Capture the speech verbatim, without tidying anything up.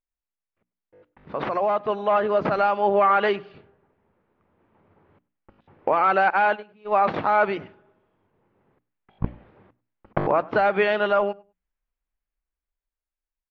فصلوات الله وسلامه عليه وعلى آله وأصحابه والتابعين لهم